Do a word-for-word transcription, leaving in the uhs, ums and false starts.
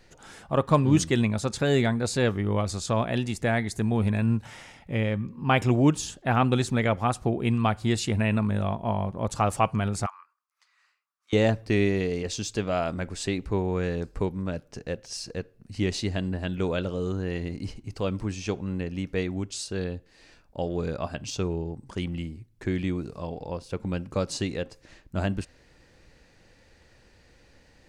Og der kom en udskilning, og så tredje gang, der ser vi jo altså så alle de stærkeste mod hinanden. Øh, Michael Woods er ham, der ligesom lægger pres på, inden Mark Hirschi, han ender med at, at, at træde fra dem alle sammen. Ja, det, jeg synes, det var, man kunne se på, øh, på dem, at, at, at Hirschi, han, han lå allerede øh, i, i drømmepositionen øh, lige bag Woods, øh, og, øh, og han så rimelig kølig ud, og, og så kunne man godt se, at når han